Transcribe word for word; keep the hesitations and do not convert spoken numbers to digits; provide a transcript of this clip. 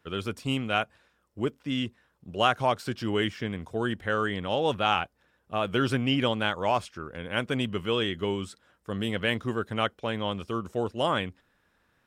There's a team that, with the Blackhawks situation and Corey Perry and all of that, uh, there's a need on that roster. And Anthony Beauvillier goes from being a Vancouver Canuck playing on the third, fourth line